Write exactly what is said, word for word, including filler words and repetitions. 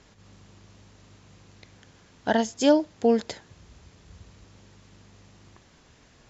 раздел пульт